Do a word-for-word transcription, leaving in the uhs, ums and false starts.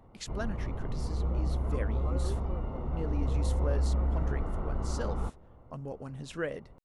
Explanatory criticism is very useful, nearly as useful as pondering for oneself on what one has read.